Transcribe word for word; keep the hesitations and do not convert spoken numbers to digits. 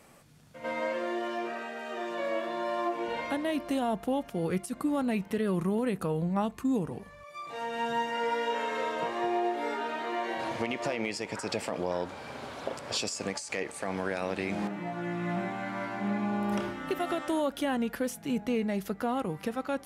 Anei te āpōpō e tuku ana i te reo rōreka o ngā puoro. When you play music, it's a different world. It's just an escape from reality. Ke whakatoa ki Annie Christie tēnei whakaaro, ke whakatoa